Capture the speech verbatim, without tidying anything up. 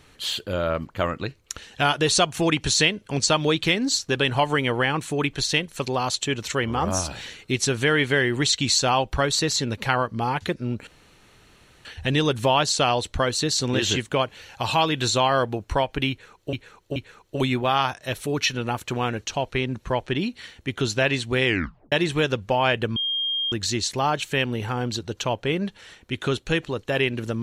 um, currently? Uh, they're sub forty percent on some weekends. They've been hovering around forty percent for the last two to three months. Right. It's a very, very risky sale process in the current market and an ill-advised sales process unless you've got a highly desirable property or, or, or you are fortunate enough to own a top-end property, because that is where that is where the buyer demand exists. Large family homes at the top end, because people at that end of the